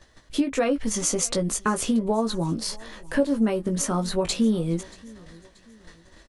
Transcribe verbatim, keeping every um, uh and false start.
Hugh Draper's assistants, as he was once, could have made themselves what he is.